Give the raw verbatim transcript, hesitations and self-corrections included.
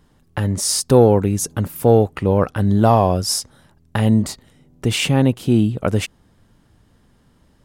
and stories and folklore and laws, and the Shanachie, or the